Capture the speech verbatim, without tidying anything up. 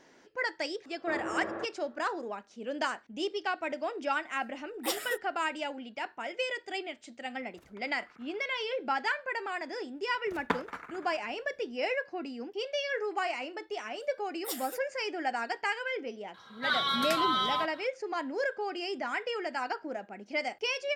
படத்தை இயக்குனர் Aditya Chopra உருவாக்கியிருந்தார். Deepika Padukone, John Abraham, Dimple Kapadia உள்ளிட்ட பல்வேறு திரை நட்சத்திரங்கள் நடித்துள்ளனர். இந்த நிலையில் பதான் படமானது இந்தியாவில் மட்டும் ரூபாய் ஐம்பத்தி ஏழு கோடியும் ஹிந்தியில் ரூபாய் ஐம்பத்தி ஐந்து கோடியும் வசூல் செய்துள்ளதாக தகவல் வெளியாகியுள்ளது. மேலும் உலகளவில் சுமார் நூறு கோடியை தாண்டியுள்ளதாக கூறப்படுகிறது. கேஜிஎஃப்